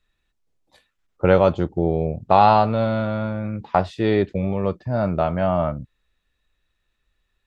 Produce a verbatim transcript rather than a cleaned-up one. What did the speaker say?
그래가지고 나는 다시 동물로 태어난다면